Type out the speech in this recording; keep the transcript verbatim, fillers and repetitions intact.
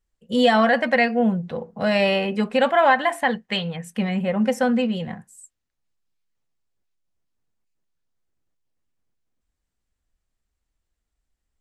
Y ahora te pregunto, eh, yo quiero probar las salteñas, que me dijeron que son divinas.